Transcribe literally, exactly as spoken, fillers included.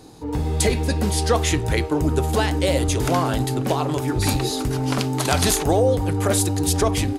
Tape the construction paper with the flat edge aligned to the bottom of your piece. Now just roll and press the construction